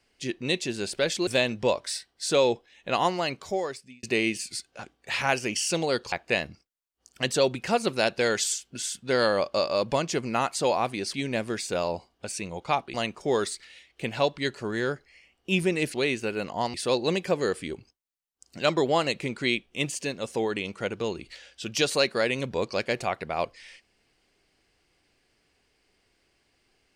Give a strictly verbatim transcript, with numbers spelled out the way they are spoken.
niches especially than books. So an online course these days has a similar back then. And so because of that, there are, there are a, a bunch of not so obvious. You never sell a single copy. An online course can help your career, even if ways that an online. So let me cover a few. Number one, it can create instant authority and credibility. So just like writing a book, like I talked about,